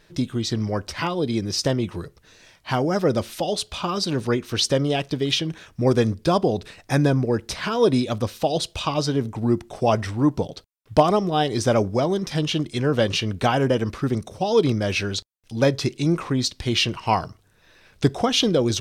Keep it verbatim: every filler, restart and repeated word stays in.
decrease in mortality in the STEMI group. However, the false positive rate for STEMI activation more than doubled, and the mortality of the false positive group quadrupled. Bottom line is that a well-intentioned intervention guided at improving quality measures led to increased patient harm. The question, though, is